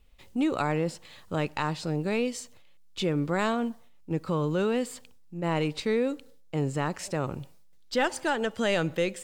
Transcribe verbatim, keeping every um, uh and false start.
New artists like Ashlyn Grace, Jim Brown, Nicole Lewis, Maddie True, and Zach Stone. Jeff's gotten to play on big